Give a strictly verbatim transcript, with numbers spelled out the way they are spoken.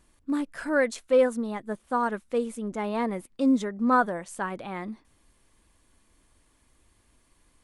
My courage fails me at the thought of facing Diana's injured mother, sighed Anne.